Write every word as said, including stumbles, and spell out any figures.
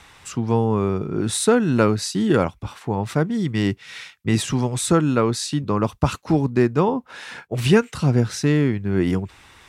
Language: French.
souvent, heu, seuls là aussi, alors parfois en famille, mais mais souvent seuls là aussi dans leur parcours d'aidant. On vient de traverser une et on